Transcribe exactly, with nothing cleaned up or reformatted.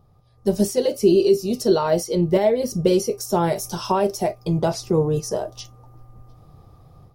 The facility is utilized in various basic science to high-tech industrial research.